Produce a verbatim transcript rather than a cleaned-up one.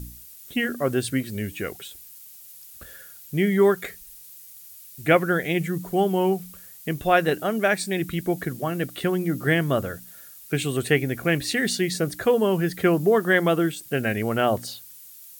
Here are this week's news jokes. New York Governor Andrew Cuomo implied that unvaccinated people could wind up killing your grandmother. Officials are taking the claim seriously since Cuomo has killed more grandmothers than anyone else.